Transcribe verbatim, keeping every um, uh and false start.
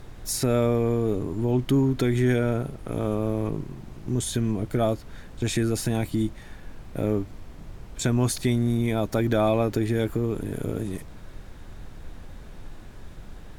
z Voltu, takže uh, musím akorát řešit zase nějaký uh, přemostění a tak dále, takže jako uh,